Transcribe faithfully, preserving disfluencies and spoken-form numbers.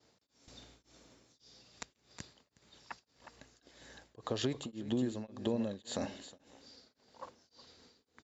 покажите еду из макдональдса